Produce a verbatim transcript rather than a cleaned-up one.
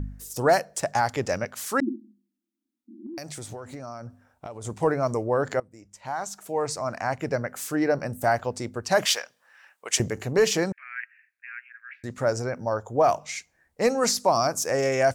threat to academic freedom. Bench was working on, uh, was reporting on the work of the Task Force on Academic Freedom and Faculty Protection, which had been commissioned by now University President Mark Welsh. In response, A A F